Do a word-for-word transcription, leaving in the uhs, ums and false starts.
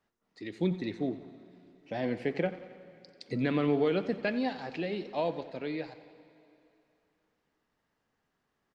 تليفون تليفون، فاهم الفكره؟ انما الموبايلات التانية هتلاقي اه بطاريه.